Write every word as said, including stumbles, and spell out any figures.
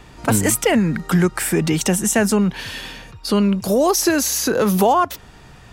Was hm. ist denn Glück für dich? Das ist ja so ein, so ein großes Wort.